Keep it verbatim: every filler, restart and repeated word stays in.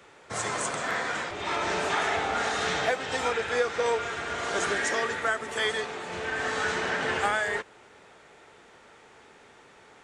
Everything on the vehicle has been totally fabricated. I